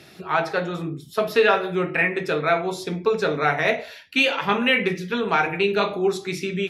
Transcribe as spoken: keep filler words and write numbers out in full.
आज का जो सबसे ज्यादा जो ट्रेंड चल रहा है वो सिंपल चल रहा है कि हमने डिजिटल मार्केटिंग का कोर्स किसी भी